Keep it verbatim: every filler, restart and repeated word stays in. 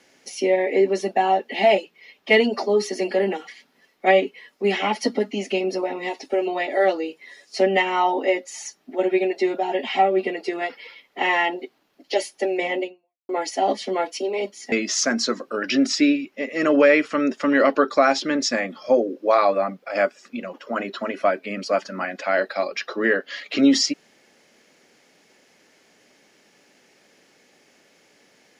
This year, it was about, hey, getting close isn't good enough, right? We have to put these games away, and we have to put them away early. So now it's, what are we going to do about it? How are we going to do it? And just demanding from ourselves, from our teammates. A sense of urgency in a way from from your upperclassmen, saying, oh, wow, I'm, I have, you know, twenty, twenty-five games left in my entire college career. Can you see